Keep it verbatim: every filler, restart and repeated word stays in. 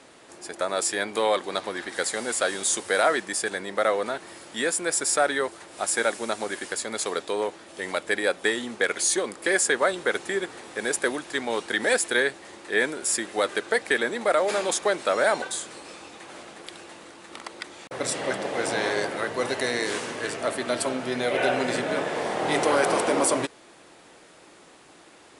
Se están haciendo algunas modificaciones, hay un superávit, dice Lenín Barahona, y es necesario hacer algunas modificaciones, sobre todo en materia de inversión. ¿Qué se va a invertir en este último trimestre en Ciguatepeque? Lenín Barahona nos cuenta, veamos. El presupuesto, pues eh, recuerde que es, al final son dineros del municipio y todos estos temas son